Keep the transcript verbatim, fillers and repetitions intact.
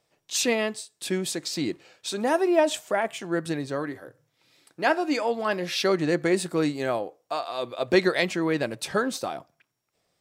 chance to succeed. So now that he has fractured ribs and he's already hurt, now that the O-line has showed you they're basically, you know, a, a bigger entryway than a turnstile,